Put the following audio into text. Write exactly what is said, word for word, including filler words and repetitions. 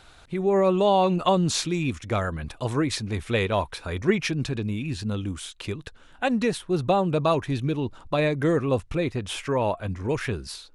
He wore a long, unsleeved garment of recently flayed oxhide, reaching to the knees in a loose kilt, and this was bound about his middle by a girdle of plaited straw and rushes.